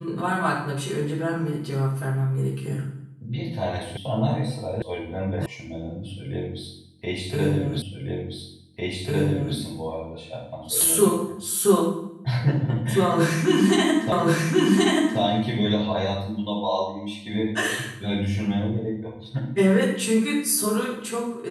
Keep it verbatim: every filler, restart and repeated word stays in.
Var mı aklında bir şey? Önce ben mi cevap vermem gerekiyor? Bir tane söyle. Sonra sırayla sorulan ve düşünmelerini söyleyebilirsin. Değiştirebilirsin, Ee, söyleyebilirsin. e, Değiştirebilirsin bu arada şey yapmam Su, söylerken. su, su al. Sa- Sanki böyle hayatım buna bağlıymış gibi böyle düşünmene gerek yok. Evet, çünkü soru çok